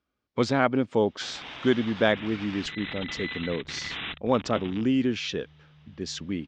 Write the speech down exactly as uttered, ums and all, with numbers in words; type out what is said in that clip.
What's happening, folks? Good to be back with you this week on Taking Notes. I want to talk leadership this week.